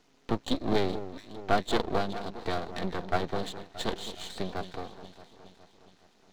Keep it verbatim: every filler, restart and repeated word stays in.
Bukit Way, Budget One Hotel and The Bible Church Singapore.